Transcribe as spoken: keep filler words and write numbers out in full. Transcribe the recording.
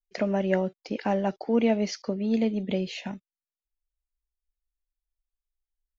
Pietro Mariotti alla curia vescovile di Brescia.